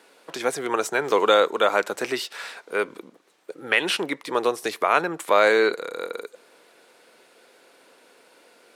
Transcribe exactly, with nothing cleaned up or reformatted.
ich weiß nicht, wie man das nennen soll, oder, oder halt tatsächlich äh, Menschen gibt, die man sonst nicht wahrnimmt, weil äh,